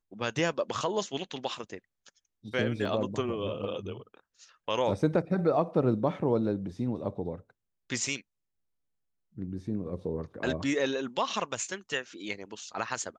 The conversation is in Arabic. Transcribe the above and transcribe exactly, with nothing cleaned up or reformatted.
وبعديها ب- بخلص ونط البحر تاني. مش فاهمني؟ هنزل بقى انط البحر قبل كده. ال- فرعب. بس انت تحب اكتر البحر ولا البسين والاكوا بارك؟ بيسين. البسين والاكوا بارك اه. البي... ال- البحر بستمتع فيه يعني، بص على حسب.